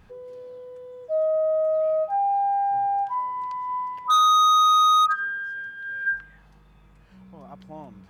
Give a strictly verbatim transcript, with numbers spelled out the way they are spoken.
Oh, I plumbed.